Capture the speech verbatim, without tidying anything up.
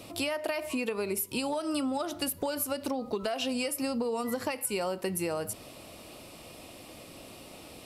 атрофировались, и он не может использовать руку, даже если бы он захотел это делать.